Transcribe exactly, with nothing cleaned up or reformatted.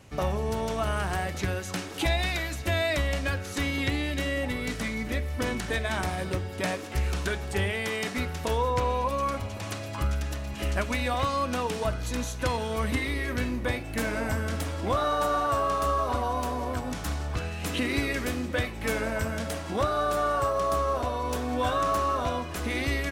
Oh, I just can't stand not seeing anything different than I looked at the day before. And we all know what's in store here in Baker. Whoa, here in Baker. Whoa.